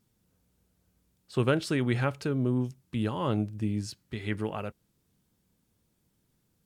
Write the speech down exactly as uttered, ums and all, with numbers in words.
So eventually we have to move beyond these behavioral adaptations.